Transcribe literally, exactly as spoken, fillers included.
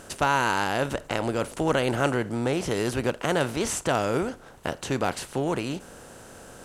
five, and we got fourteen hundred metres. We got Anavisto at two bucks forty.